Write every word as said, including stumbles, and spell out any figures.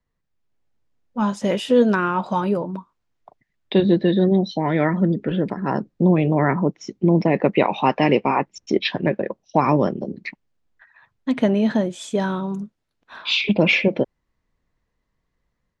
哇塞，是拿黄油吗？对对对，就弄黄油，然后你不是把它弄一弄，然后挤弄在一个裱花袋里，把它挤成那个有花纹的那种。那肯定很香。是的，是的。